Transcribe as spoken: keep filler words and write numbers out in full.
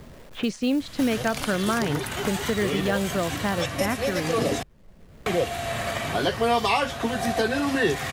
She seems to make up her mind to consider the young girl satisfactory.